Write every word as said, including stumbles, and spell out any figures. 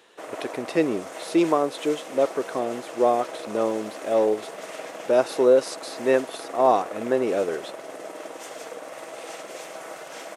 But to continue, sea monsters, leprechauns, rocks, gnomes, elves, basilisks, nymphs, ah, and many others.